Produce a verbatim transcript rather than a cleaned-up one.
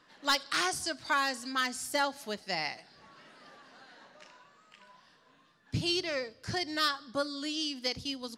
Like, I surprised myself with that. Peter could not believe that he was